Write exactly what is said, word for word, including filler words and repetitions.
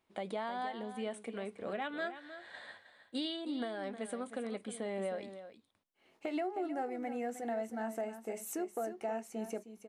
ya los días que no hay programa. Y nada, empecemos con el episodio de hoy. Hello mundo, bienvenidos una vez más a este su podcast Ciencia